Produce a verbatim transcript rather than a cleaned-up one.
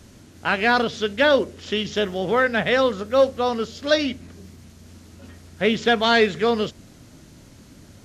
I got us a goat. She said, well, where in the hell's the goat going to sleep? He said, well, he's going to